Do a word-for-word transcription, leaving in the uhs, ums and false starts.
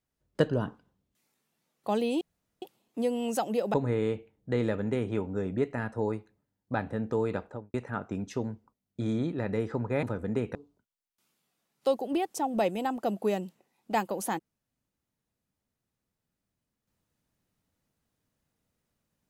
Tất loạn. Có lý, nhưng giọng điệu... Không hề, đây là vấn đề hiểu người biết ta thôi. Bản thân tôi đọc thông viết thạo tiếng Trung. Ý là đây không ghét, không phải vấn đề cả. Tôi cũng biết trong bảy mươi năm cầm quyền, Đảng Cộng sản